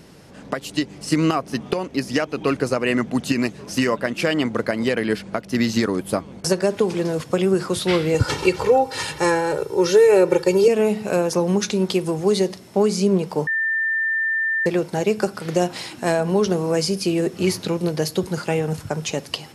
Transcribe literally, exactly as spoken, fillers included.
Почти семнадцать тонн изъято только за время путины. С ее окончанием браконьеры лишь активизируются. Заготовленную в полевых условиях икру э, уже браконьеры, э, злоумышленники вывозят по зимнику. Лед на реках, когда э, можно вывозить ее из труднодоступных районов Камчатки.